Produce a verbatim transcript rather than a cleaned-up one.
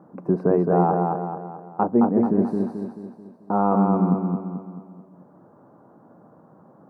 to say that I think this is um,